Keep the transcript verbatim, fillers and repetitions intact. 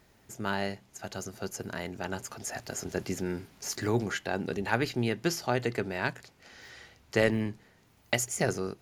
Mal zweitausendvierzehn ein Weihnachtskonzert, das unter diesem Slogan stand. Und den habe ich mir bis heute gemerkt, denn es ist ja so,